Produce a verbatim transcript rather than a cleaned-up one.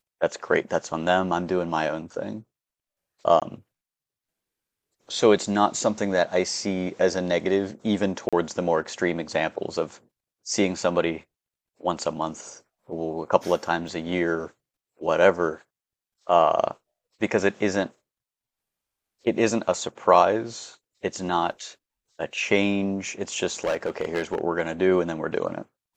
that's great. That's on them. I'm doing my own thing. Um, so it's not something that I see as a negative, even towards the more extreme examples of seeing somebody once a month, or a couple of times a year, whatever, uh, because it isn't, it isn't a surprise. It's not a change. It's just like, okay, here's what we're going to do, and then we're doing it.